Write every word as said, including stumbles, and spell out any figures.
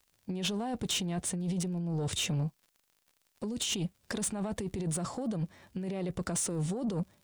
не желая подчиняться невидимому ловчему. Лучи, красноватые перед заходом, ныряли по косой в воду